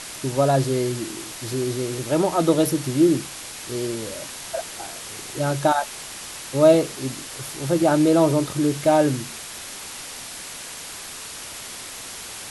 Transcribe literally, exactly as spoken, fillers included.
Donc voilà, j'ai j'ai- j'ai- j'ai vraiment adoré cette ville. Et euh, il y a un cas, ouais, et- en fait, il y a un mélange entre le calme